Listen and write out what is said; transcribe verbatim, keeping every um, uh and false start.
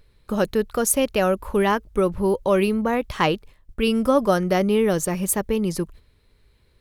ঘটোৎকচে তেওঁৰ খুড়াক প্ৰভু অৰিম্বাৰ ঠাইত প্ৰিঙ্গগণ্ডানীৰ ৰজা হিচাপে নিযুক্ত কৰে।